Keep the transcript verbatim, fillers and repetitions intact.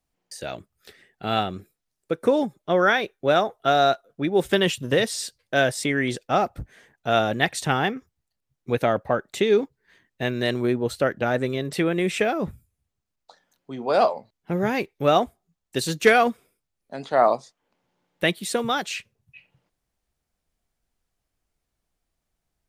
So, um, but cool. All right. Well, uh, we will finish this uh, series up uh, next time with our part two, and then we will start diving into a new show. We will. All right. Well, this is Joe. And Charles. Thank you so much.